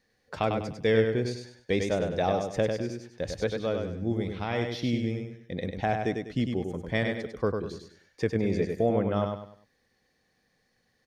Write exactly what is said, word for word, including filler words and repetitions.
cognitive therapist based out of Dallas, Texas, that specializes in moving high-achieving and empathic people from panic to purpose. Tiffany is a former non